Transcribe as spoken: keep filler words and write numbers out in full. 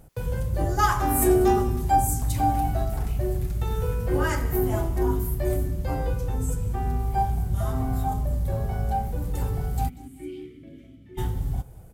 Lots of monkeys jumping around. One fell off and bumped his head. Mom called the doctor. Doctor said, no.